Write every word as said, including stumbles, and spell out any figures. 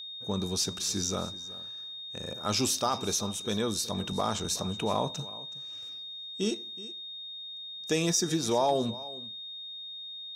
quando você precisa é, ajustar a pressão dos pneus, está muito baixa ou está muito alta. E tem esse visual um